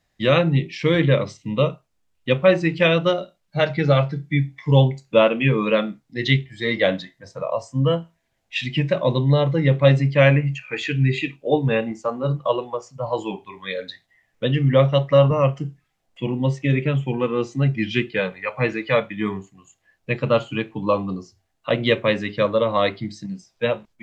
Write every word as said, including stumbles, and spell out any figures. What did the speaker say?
Yani şöyle aslında yapay zekada herkes artık bir prompt vermeyi öğrenecek düzeye gelecek mesela. Aslında şirkete alımlarda yapay zeka ile hiç haşır neşir olmayan insanların alınması daha zor duruma gelecek. Bence mülakatlarda artık sorulması gereken sorular arasına girecek yani. Yapay zeka biliyor musunuz? Ne kadar süre kullandınız? Hangi yapay zekalara hakimsiniz? Veya